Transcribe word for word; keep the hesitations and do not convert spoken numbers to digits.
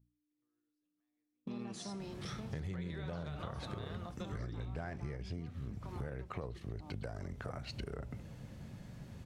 And he needed a dining car steward. The din- yes, he's very close with the dining car steward.